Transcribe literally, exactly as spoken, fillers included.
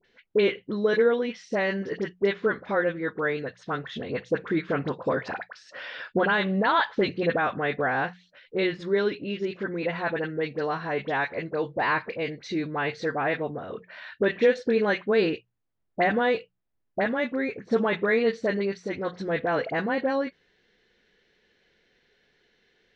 It literally sends it's a different part of your brain that's functioning. It's the prefrontal cortex. When I'm not thinking about my breath, it is really easy for me to have an amygdala hijack and go back into my survival mode. But just being like, wait, am I, am I breathing? So my brain is sending a signal to my belly. Am I belly